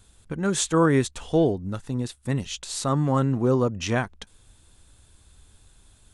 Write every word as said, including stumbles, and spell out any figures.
But no story is told, nothing is finished. Someone will object.